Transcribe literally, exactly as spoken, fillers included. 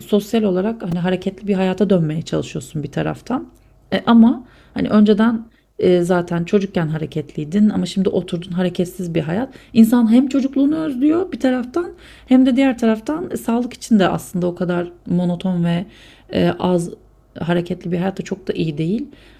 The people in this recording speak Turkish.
sosyal olarak hani hareketli bir hayata dönmeye çalışıyorsun bir taraftan. E, ama hani önceden e, zaten çocukken hareketliydin ama şimdi oturdun hareketsiz bir hayat. İnsan hem çocukluğunu özlüyor bir taraftan hem de diğer taraftan e, sağlık için de aslında o kadar monoton ve e, az hareketli bir hayat da çok da iyi değil.